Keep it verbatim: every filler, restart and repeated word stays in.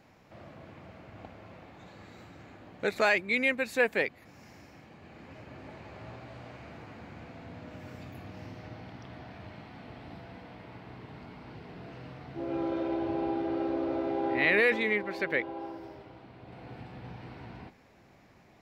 Looks like Union Pacific. And it is Union Pacific.